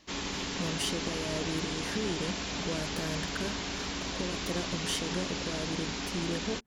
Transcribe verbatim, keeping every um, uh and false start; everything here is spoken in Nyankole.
Omushega yabaire ajwaire gwatandika kukuratira omushega ogwabaire gutiireho